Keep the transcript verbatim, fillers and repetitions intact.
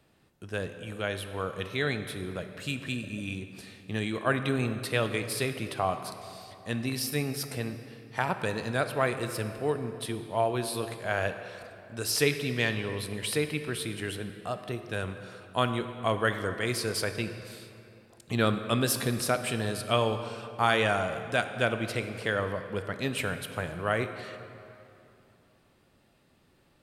that you guys were adhering to, like P P E. You know, you were already doing tailgate safety talks, and these things can happen, and that's why it's important to always look at the safety manuals and your safety procedures and update them on your, a regular basis. I think, you know, a misconception is, oh, I uh, that that'll be taken care of with my insurance plan, right?